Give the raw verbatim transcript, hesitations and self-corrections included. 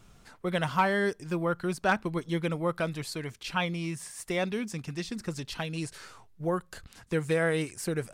We're going to hire the workers back, but you're going to work under sort of Chinese standards and conditions because the Chinese work, they're very sort of